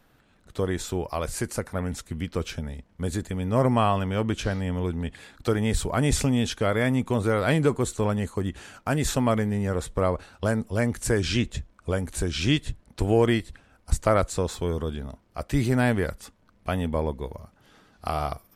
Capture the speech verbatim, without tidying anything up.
ktorí sú ale setsakramensky vytočení medzi tými normálnymi, obyčajnými ľuďmi, ktorí nie sú ani slniečkári, ani konzervátori, ani do kostola nechodí, ani somariny nerozpráva, len, len chce žiť. Len chce žiť, tvoriť a starať sa o svoju rodinu. A tých je najviac, pani Balogová. A